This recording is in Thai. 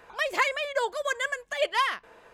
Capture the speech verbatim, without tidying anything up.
ไม่ใช่ไม่ดูก็วันนั้นมันติดอะ